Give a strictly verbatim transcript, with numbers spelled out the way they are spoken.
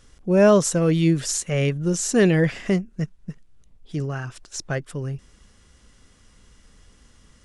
Well, so you've saved the sinner. He laughed spitefully.